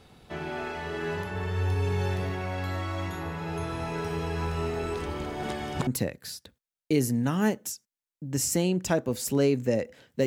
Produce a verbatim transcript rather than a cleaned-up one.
Context is not the same type of slave that that